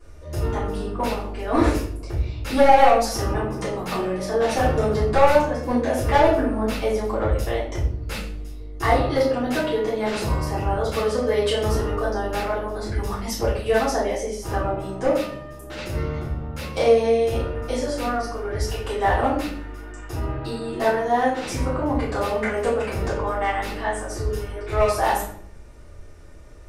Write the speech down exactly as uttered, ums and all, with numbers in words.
Aquí como quedó. Y ahora vamos a hacer un apunte con colores al azar, donde todas las puntas, cada plumón es de un color diferente. Ahí les prometo que yo tenía los ojos cerrados, por eso de hecho no se ve cuando agarro algunos plumones, porque yo no sabía si se estaba viendo. Eh, esos fueron los colores que quedaron. Y la verdad sí fue como que todo un reto, porque me tocó naranjas, azules, rosas.